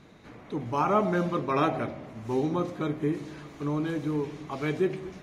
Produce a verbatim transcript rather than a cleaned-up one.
तो बारह मेंबर बढ़ाकर बहुमत करके उन्होंने जो अवैधिक